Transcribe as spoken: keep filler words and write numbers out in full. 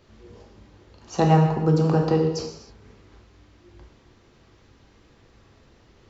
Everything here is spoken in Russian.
солянку будем готовить.